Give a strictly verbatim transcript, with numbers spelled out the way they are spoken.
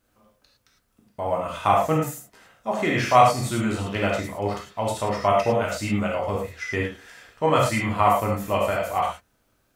Bauer nach H fünf. Auch hier die schwarzen Züge sind relativ austauschbar. Turm F sieben wird auch häufig gespielt. Turm F sieben, H fünf, Läufer F acht.